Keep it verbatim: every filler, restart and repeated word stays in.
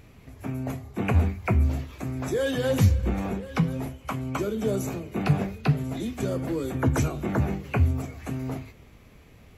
Yeah, yes. Jody Justin. Eat that boy. Jump.